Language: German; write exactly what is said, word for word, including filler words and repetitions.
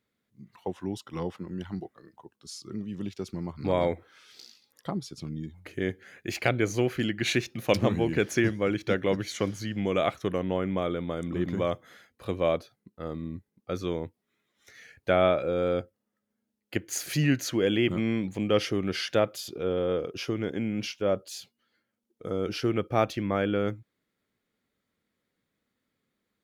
drauf losgelaufen und mir Hamburg angeguckt. Das, irgendwie will ich das mal machen. Wow. Kam es jetzt noch nie. Okay, ich kann dir so viele Geschichten von Hamburg erzählen, weil ich da, glaube ich, schon sieben oder acht oder neun Mal in meinem Leben okay. war, privat. Ähm, also da äh, gibt es viel zu erleben. Ja. Wunderschöne Stadt, äh, schöne Innenstadt, äh, schöne Partymeile.